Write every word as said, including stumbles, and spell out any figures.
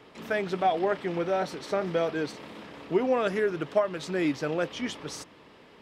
Things about working with us at Sunbelt is we want to hear the department's needs and let you specifically